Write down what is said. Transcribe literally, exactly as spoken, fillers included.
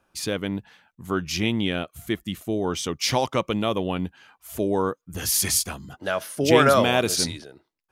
seven, Virginia fifty-four. So chalk up another one for the system. Now four and oh Madison. This season.